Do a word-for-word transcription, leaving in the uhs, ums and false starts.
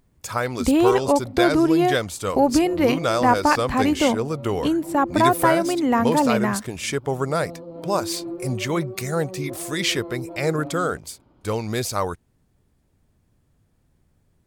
ढेर ओक्तो धुरिए ओभेन रे dapat tharito in saprao tayo min langga lena. Most items can ship overnight. Plus, enjoy guaranteed free shipping and returns. Don't miss our